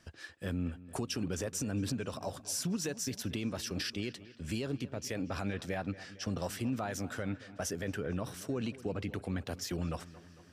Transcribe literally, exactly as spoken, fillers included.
ähm, kurz schon übersetzen, dann müssen wir doch auch zusätzlich zu dem, was schon steht, während die Patienten behandelt werden, schon darauf hinweisen können, was eventuell noch vorliegt, wo aber die Dokumentation noch